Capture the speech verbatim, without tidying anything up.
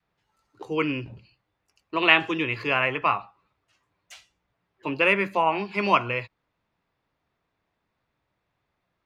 คุณ โรงแรมคุณอยู่ในเครืออะไรหรือเปล่า? ผมจะได้ไปฟ้องให้หมดเลย